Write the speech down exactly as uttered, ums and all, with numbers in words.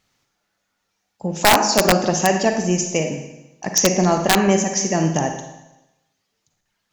Ho fa sobre el traçat ja existent, excepte en el tram més accidentat.